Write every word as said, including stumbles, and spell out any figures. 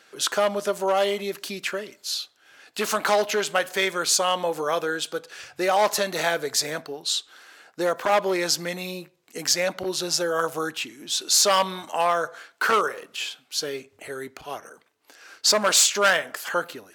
come with a variety of key traits. Different cultures might favor some over others, but they all tend to have examples. There are probably as many examples as there are virtues. Some are courage, say Harry Potter. Some are strength, Hercules.